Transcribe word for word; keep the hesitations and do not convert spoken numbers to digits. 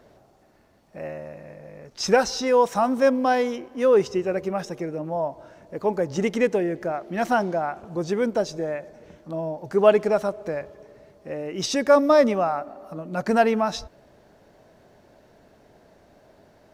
えー、チラシをさんぜんまい用意していただきましたけれども、今回自力でというか皆さんがご自分たちであのお配りくださって、えー、いっしゅうかんまえにはあのなくなりました。